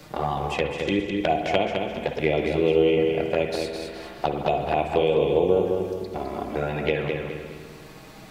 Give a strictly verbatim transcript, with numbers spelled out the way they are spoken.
Um, chip two, backtrack, got the auxiliary F X, I'm about halfway over, um, and then again,